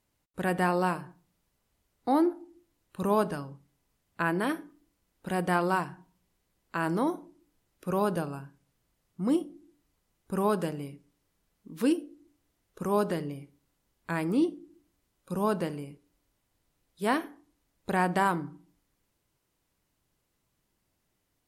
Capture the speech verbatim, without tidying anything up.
продала. Он продал. Она продала. Оно продало. Мы продали. Вы продали. Они продали. Я продам.